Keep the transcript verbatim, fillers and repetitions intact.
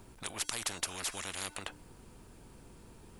It was patent to us what had happened.